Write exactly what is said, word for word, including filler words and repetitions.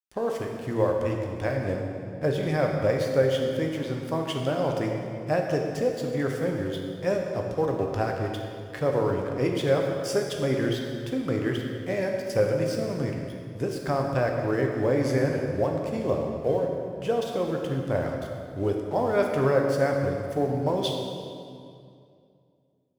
Perfect Q R P companion, as you have base station features and functionality at the tips of your fingers and a portable package covering H F six meters, two meters, and seventy centimeters. This compact rig weighs in at one kilo, or just over two pounds, with R F direct sampling for most